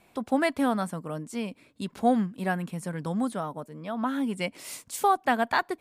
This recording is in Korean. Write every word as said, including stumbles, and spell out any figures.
또 봄에 태어나서 그런지 이 봄이라는 계절을 너무 좋아하거든요. 막 이제 추웠다가 따뜻